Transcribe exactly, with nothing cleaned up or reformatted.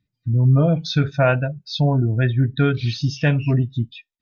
Nos mœurs fades sont le résultat du système politique.